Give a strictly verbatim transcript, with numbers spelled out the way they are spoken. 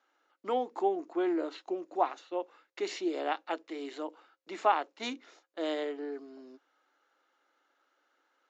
non con quel sconquasso che si era atteso. Difatti, eh,